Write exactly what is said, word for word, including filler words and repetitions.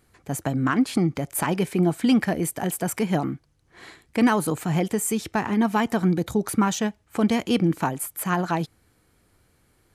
dass bei manchen der Zeigefinger flinker ist als das Gehirn. Genauso verhält es sich bei einer weiteren Betrugsmasche, von der ebenfalls zahlreich